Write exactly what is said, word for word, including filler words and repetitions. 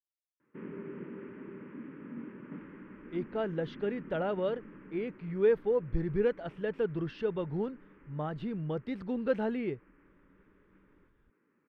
एका लष्करी तळावर एक युएफओ भिरभिरत असल्याचं दृश्य बघून माझी मतीच गुंग झालीये.